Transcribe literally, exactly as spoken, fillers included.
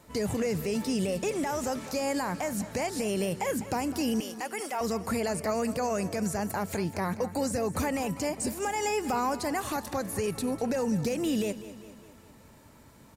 Tehulwe venkile indawo zokutyela ezibhedlele ezibhankini nakwindawo zokukhwela zikawonke-wonke eMzantsi Afrika ukuze uconnecte sifumanele ivoucher ne-hotspot zethu ube ungenile